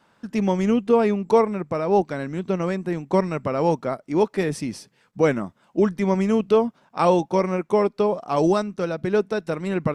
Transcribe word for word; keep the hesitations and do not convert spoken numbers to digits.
último minuto hay un córner para Boca, en el minuto noventa hay un córner para Boca, ¿y vos qué decís? Bueno, último minuto, hago córner corto, aguanto la pelota, termino el partido.